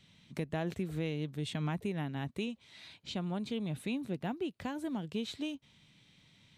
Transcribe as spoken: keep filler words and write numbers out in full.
גדלתי ו- ושמעתי להנאתי, יש המון שירים יפים, וגם בעיקר זה מרגיש לי